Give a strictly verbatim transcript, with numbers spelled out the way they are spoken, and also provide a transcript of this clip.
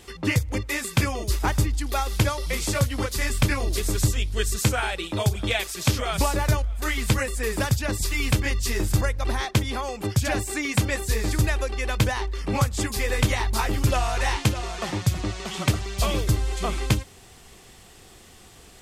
Get with this dude. I teach you about dope and show you what this do. It's a secret society, all we ask is trust. But I don't freeze wrists, I just seize bitches. Break up happy homes, just seize misses. You never get a back once you get a yap. How you love that? Uh, uh, uh, uh, uh.